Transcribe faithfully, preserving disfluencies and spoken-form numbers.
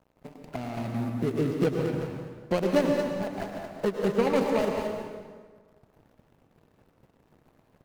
um, is different. But again, it's almost like